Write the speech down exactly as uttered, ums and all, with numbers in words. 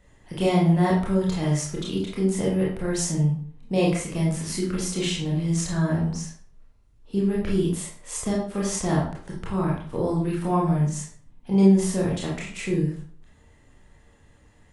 Again, in that protest which each considerate person makes against the superstition of his times, he repeats step for step the part of old reformers and in the search after truth.